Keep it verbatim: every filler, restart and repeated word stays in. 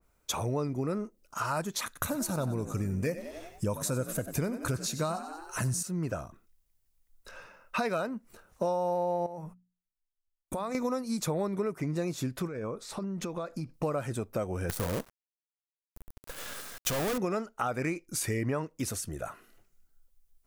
정원군은 아주 착한 사람으로 그리는데 역사적 팩트는 그렇지가 않습니다. 하여간 어... 광해군은 이 정원군을 굉장히 질투를 해요. 선조가 이뻐라 해줬다고 해서. 정원군은 아들이 세 명 있었습니다.